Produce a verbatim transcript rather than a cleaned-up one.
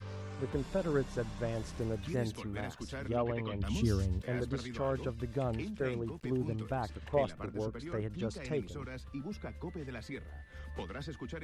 The Confederates advanced in a dense mass, yelling and cheering, and the discharge of the guns fairly blew them back across the works they had just taken.